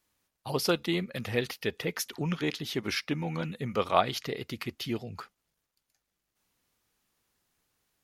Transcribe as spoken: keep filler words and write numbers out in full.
Außerdem enthält der Text unredliche Bestimmungen im Bereich der Etikettierung.